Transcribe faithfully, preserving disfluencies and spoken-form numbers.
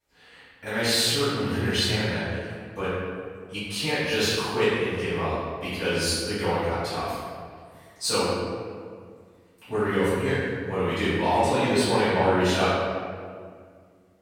And I certainly understand that, but you can't just quit and give up because the going got tough. So where do we go from here? What do we do? Well, I'll tell you this one, I've already reached out